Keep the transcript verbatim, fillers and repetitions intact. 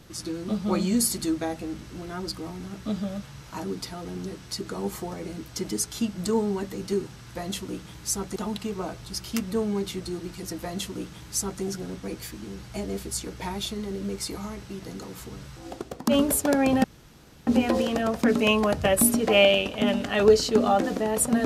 do mm-hmm. or used to do back in when I was growing up. Mm-hmm. I would tell them that to go for it and to just keep doing what they do. Eventually, something, don't give up. Just keep doing what you do, because eventually something's going to break for you. And if it's your passion and it makes your heart beat, then go for it. Thanks, Marina Bambino, for being with us today, and I wish you all the best. And I